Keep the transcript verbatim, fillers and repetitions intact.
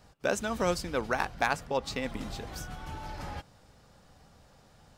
best known for hosting the Rat Basketball Championships.